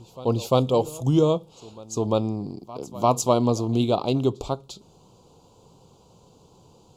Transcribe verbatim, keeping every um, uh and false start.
Und ich fand auch früher, so man war zwar immer so mega eingepackt,